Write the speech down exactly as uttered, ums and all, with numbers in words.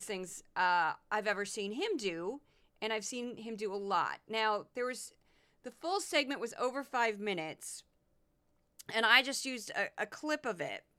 things uh, I've ever seen him do, and I've seen him do a lot. Now, there was, the full segment was over five minutes, and I just used a, a clip of it.